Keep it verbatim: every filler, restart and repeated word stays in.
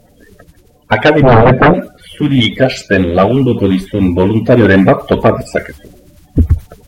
Akademia horretan, zuri ikasten lagunduko dizun boluntarioren bat topa dezakezu.